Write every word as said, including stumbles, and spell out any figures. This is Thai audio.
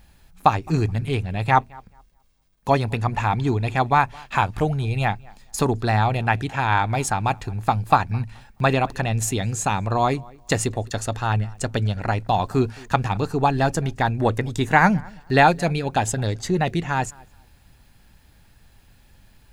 ฝ่ายอื่นนั่นเองนะครับก็ยังเป็นคำถามอยู่นะครับว่าหากพรุ่งนี้เนี่ยสรุปแล้วเนี่ยนายพิธาไม่สามารถถึงฝั่งฝันไม่ได้รับคะแนนเสียงสามร้อยเจ็ดสิบหกจากสภาเนี่ยจะเป็นอย่างไรต่อคือคำถามก็คือว่าแล้วจะมีการโหวตกันอีกกี่ครั้งแล้วจะมีโอกาสเสนอชื่อนายพิธา